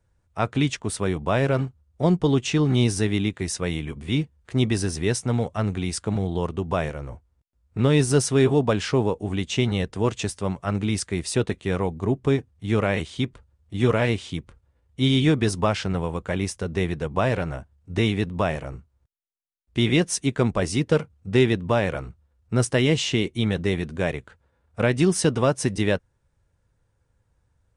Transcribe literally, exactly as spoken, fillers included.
А кличку свою Байрон он получил не из-за великой своей любви к небезызвестному английскому лорду Байрону, но из-за своего большого увлечения творчеством английской все-таки рок-группы Юрайа Хип, Юрайа Хип и ее безбашенного вокалиста Дэвида Байрона, Дэвид Байрон. Певец и композитор Дэвид Байрон, настоящее имя Дэвид Гаррик, родился двадцать девятого